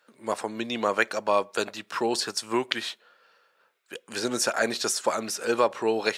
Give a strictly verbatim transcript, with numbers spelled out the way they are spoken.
mal vom Mini mal weg, aber wenn die Pros jetzt wirklich, wir, wir sind uns ja einig, dass vor allem das elfer Pro recht